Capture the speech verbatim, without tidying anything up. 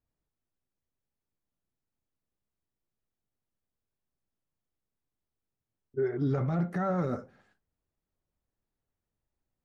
Eh, La marca